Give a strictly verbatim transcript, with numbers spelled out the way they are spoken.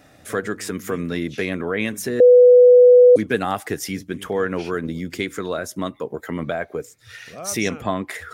Fredrickson from the band Rancid. We've been off because he's been touring over in the U K for the last month, but we're coming back with awesome. C M Punk